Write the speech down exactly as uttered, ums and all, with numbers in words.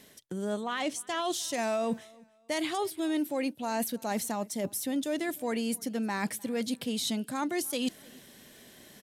the lifestyle show that helps women forty plus with lifestyle tips to enjoy their forties to the max through education, conversation,